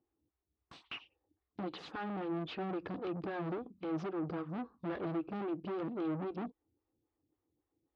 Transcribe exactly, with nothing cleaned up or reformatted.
Ekifaananyi kyoleka eggaali enzirugavu nga eriko emipiira ebiri.